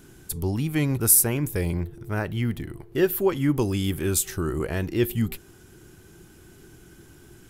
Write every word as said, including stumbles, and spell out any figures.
believing the same thing that you do. If what you believe is true, and if you